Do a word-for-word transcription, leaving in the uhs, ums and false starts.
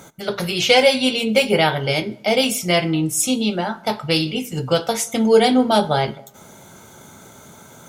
D leqdic ara yilin d agraɣlan ara yesnernin ssinima taqbaylit deg waṭas n tmura n umaḍal.